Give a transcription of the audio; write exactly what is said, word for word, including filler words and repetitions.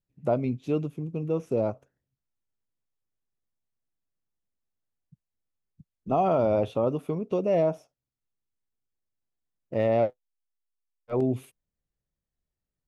Da mentira do filme que não deu certo. Não, a história do filme todo é essa. É, é o